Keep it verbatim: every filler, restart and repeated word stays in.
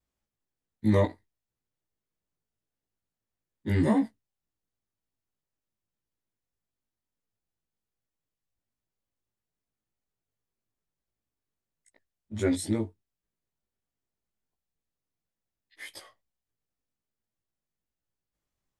Non, non. Jon Snow. Putain.